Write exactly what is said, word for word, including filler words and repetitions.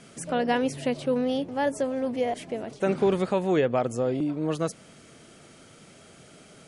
Z kolegami, z przyjaciółmi. Bardzo lubię śpiewać. Ten chór wychowuje bardzo i można